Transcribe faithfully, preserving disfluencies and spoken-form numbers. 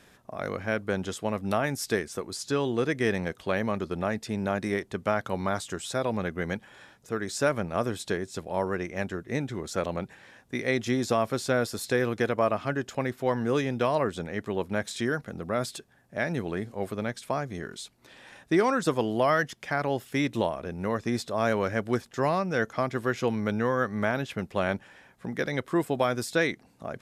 Iowa had been just one of nine states that was still litigating a claim under the nineteen ninety-eight Tobacco Master Settlement Agreement. thirty-seven other states have already entered into a settlement. The A G's office says the state will get about one hundred twenty-four million dollars in April of next year, and the rest annually over the next five years. The owners of a large cattle feedlot in northeast Iowa have withdrawn their controversial manure management plan from getting approval by the state.